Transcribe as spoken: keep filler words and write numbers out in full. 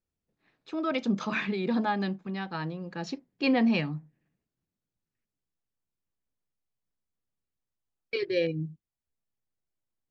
충돌이 좀 덜 일어나는 분야가 아닌가 싶기는 해요. 네네.